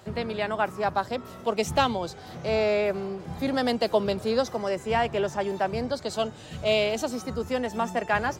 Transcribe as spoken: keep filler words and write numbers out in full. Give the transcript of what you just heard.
Emiliano García Paje, porque estamos eh, firmemente convencidos, como decía, de que los ayuntamientos, que son eh, esas instituciones más cercanas,